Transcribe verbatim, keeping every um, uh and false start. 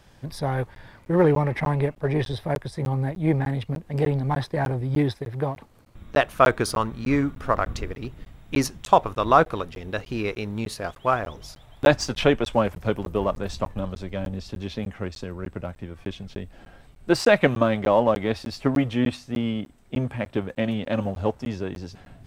So we really want to try and get producers focusing on that ewe management and getting the most out of the ewes they've got. That focus on ewe productivity is top of the local agenda here in New South Wales. That's the cheapest way for people to build up their stock numbers again, is to just increase their reproductive efficiency. The second main goal, I guess, is to reduce the impact of any animal health diseases.